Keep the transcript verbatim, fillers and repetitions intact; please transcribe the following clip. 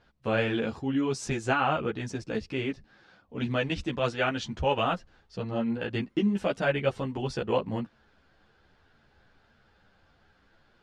weil äh, Julio César, über den es jetzt gleich geht, und ich meine nicht den brasilianischen Torwart, sondern äh, den Innenverteidiger von Borussia Dortmund,